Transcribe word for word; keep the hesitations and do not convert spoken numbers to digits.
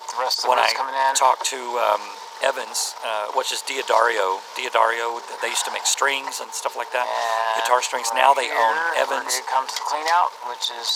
The rest of when I coming in. talked to um, Evans, uh, which is Diodario. Diodario, they used to make strings and stuff like that, and guitar strings. Right now they here, own Evans. We're come to the clean out, which is